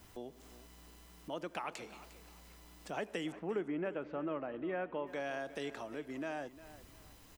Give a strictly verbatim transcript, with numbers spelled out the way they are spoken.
攞咗假期，就喺地府裏邊咧，就上到嚟呢一個嘅地球裏邊咧。